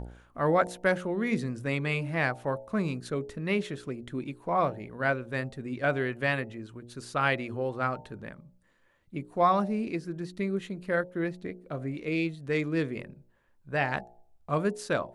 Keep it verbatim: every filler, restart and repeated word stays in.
or what special reasons they may have for clinging so tenaciously to equality rather than to the other advantages which society holds out to them. Equality is the distinguishing characteristic of the age they live in. That, of itself,